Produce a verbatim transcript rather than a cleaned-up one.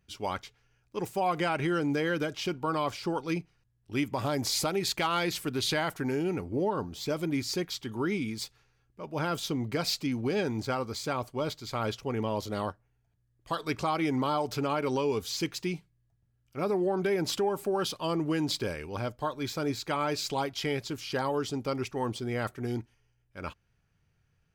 Just watch. A little fog out here and there. That should burn off shortly. Leave behind sunny skies for this afternoon. A warm seventy-six degrees. But we'll have some gusty winds out of the southwest as high as twenty miles an hour. Partly cloudy and mild tonight, a low of sixty. Another warm day in store for us on Wednesday. We'll have partly sunny skies, slight chance of showers and thunderstorms in the afternoon, and a